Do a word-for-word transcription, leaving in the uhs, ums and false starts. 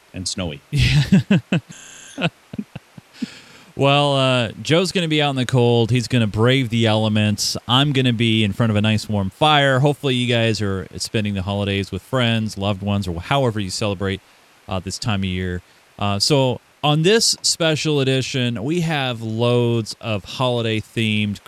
and snowy. Yeah. Well, uh, Joe's going to be out in the cold. He's going to brave the elements. I'm going to be in front of a nice warm fire. Hopefully you guys are spending the holidays with friends, loved ones, or however you celebrate uh, this time of year. Uh, so on this special edition, we have loads of holiday-themed